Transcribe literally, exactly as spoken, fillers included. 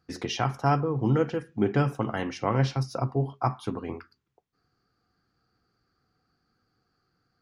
es geschafft habe, hunderte Mütter von einem Schwangerschaftsabbruch abzubringen.